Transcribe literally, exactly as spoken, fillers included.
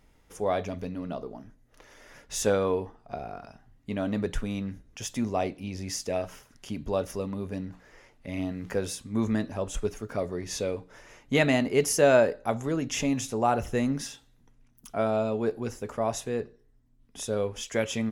before I jump into another one. So, uh, you know, and in between, just do light, easy stuff. Keep blood flow moving, and because movement helps with recovery. So, yeah, man, it's uh, I've really changed a lot of things uh, with with the CrossFit. So stretching,